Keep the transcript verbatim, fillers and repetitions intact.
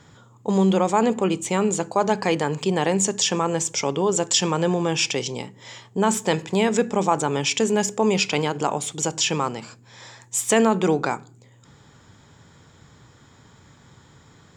Umundurowany policjant zakłada kajdanki na ręce trzymane z przodu zatrzymanemu mężczyźnie. Następnie wyprowadza mężczyznę z pomieszczenia dla osób zatrzymanych. Scena druga.